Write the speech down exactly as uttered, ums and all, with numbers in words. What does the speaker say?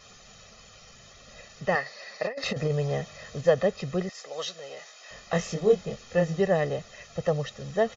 Да, раньше для меня задачи были сложные, а сегодня разбирали, потому что завтра